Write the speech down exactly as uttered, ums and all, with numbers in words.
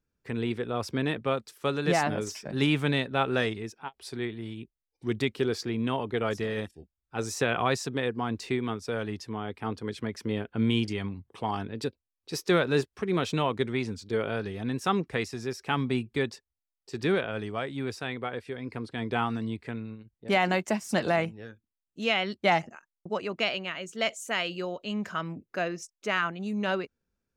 can leave it last minute, but for the listeners, yeah, leaving it that late is absolutely ridiculously not a good idea. As I said, I submitted mine two months early to my accountant, which makes me a, a medium client. It just, just do it. There's pretty much not a good reason to do it early. And in some cases, this can be good to do it early, right? You were saying about if your income's going down, then you can... Yeah, yeah no, definitely. Yeah. yeah. Yeah. What you're getting at is, let's say your income goes down and you know it